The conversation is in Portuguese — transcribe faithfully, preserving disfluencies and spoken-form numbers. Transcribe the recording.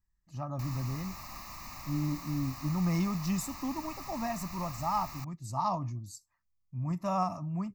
já da vida dele. E, e, e no meio disso tudo, muita conversa por WhatsApp, muitos áudios, muita, muito,